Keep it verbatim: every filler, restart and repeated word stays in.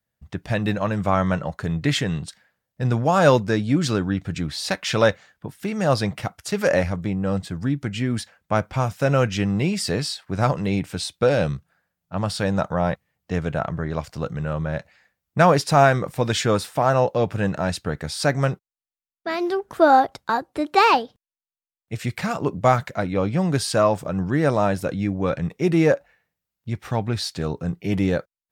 depending on environmental conditions. In the wild, they usually reproduce sexually, but females in captivity have been known to reproduce by parthenogenesis without need for sperm. Am I saying that right? David Attenborough, you'll have to let me know, mate. Now it's time for the show's final opening icebreaker segment. Random quote of the day. If you can't look back at your younger self and realise that you were an idiot, you're probably still an idiot.